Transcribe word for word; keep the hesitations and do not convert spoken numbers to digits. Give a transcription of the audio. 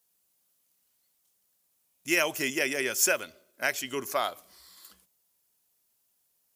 Yeah, okay, yeah, yeah, yeah, seven. Actually, go to five.